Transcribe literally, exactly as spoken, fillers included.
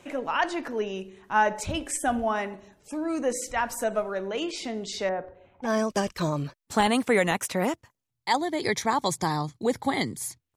psychologically uh, takes someone through the steps of a relationship. Nile dot com. Planning for your next trip? Elevate your travel style with Quince.